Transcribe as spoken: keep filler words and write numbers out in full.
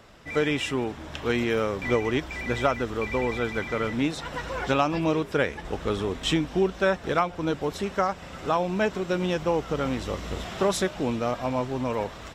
Perișul îi găurit, deja de vreo douăzeci de cărămizi, de la numărul trei au căzut. Și în curte eram cu nepoțica, la un metru de mine două cărămizi au căzut. Într-o secundă am avut noroc.